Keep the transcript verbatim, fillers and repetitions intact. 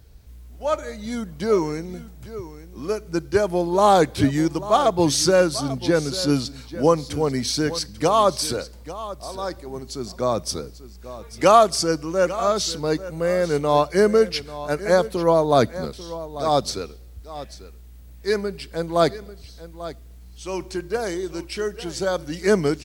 What are you doing? Let the devil lie to you. The Bible says in Genesis one twenty-six, God said. I like it when it says God said. God said, let us make man in our image and after our likeness. God said it. God said it. Image and likeness. So today the churches have the image